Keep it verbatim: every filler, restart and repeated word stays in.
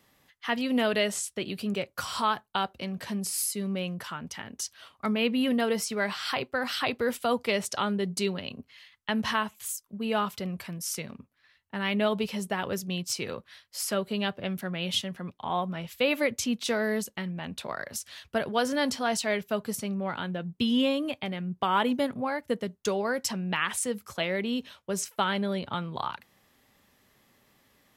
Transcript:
Have you noticed that you can get caught up in consuming content? Or maybe you notice you are hyper, hyper focused on the doing. Empaths, we often consume. And I know because that was me too, soaking up information from all my favorite teachers and mentors. But it wasn't until I started focusing more on the being and embodiment work that the door to massive clarity was finally unlocked.